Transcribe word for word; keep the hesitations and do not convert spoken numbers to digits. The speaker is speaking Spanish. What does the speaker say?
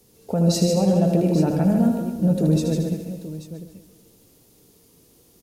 Cuando se llevaron la película a Canadá, no tuve suerte.